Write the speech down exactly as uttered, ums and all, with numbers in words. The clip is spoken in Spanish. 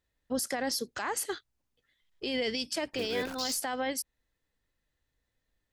buscar a su casa y de dicha que De ella no veras. estaba en